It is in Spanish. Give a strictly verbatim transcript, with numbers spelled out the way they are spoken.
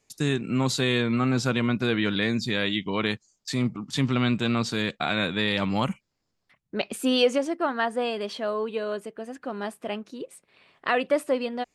este, no sé, no necesariamente de violencia y gore, sim- simplemente, no sé, ah, de amor. Me- sí, yo soy como más de, de show, yo de cosas como más tranquis. Ahorita estoy viendo